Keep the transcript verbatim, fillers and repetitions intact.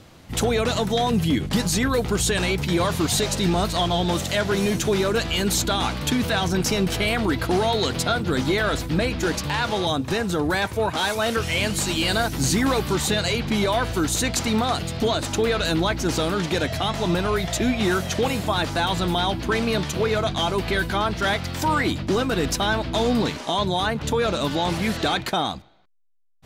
Toyota of Longview. Get zero percent A P R for sixty months on almost every new Toyota in stock. two thousand ten Camry, Corolla, Tundra, Yaris, Matrix, Avalon, Venza, RAV four, Highlander, and Sienna. zero percent A P R for sixty months. Plus, Toyota and Lexus owners get a complimentary two-year, twenty-five thousand mile premium Toyota Auto Care contract free. Limited time only. Online, toyota of longview dot com.